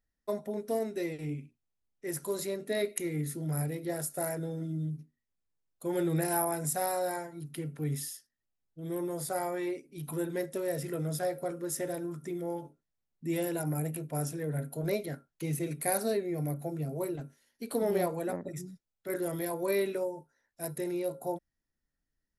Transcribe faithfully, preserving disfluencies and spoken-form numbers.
a un punto donde es consciente de que su madre ya está en un, como en una edad avanzada y que pues uno no sabe, y cruelmente voy a decirlo, no sabe cuál va a ser el último día de la madre que pueda celebrar con ella, que es el caso de mi mamá con mi abuela. Y como mi De abuela pues acuerdo. perdió a mi abuelo, ha tenido